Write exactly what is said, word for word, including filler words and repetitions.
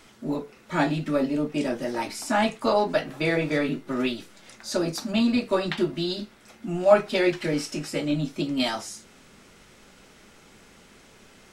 We'll probably do a little bit of the life cycle, but very, very brief. So it's mainly going to be more characteristics than anything else.